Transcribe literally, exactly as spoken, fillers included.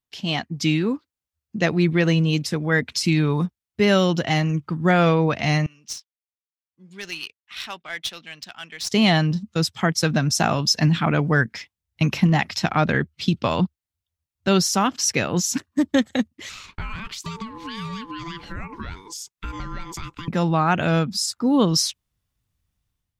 can't do, that we really need to work to build and grow and really help our children to understand those parts of themselves and how to work and connect to other people. Those soft skills are actually the really, really hard ones. And the ones I think a lot of schools